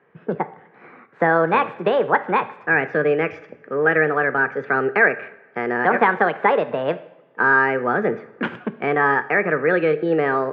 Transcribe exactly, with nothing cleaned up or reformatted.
Yeah. So next, Dave, what's next? All right, so the next letter in the letterbox is from Eric. And uh, Don't Eric, sound so excited, Dave. I wasn't. And uh, Eric had a really good email